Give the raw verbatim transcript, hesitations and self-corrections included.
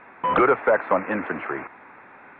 Good effects on infantry.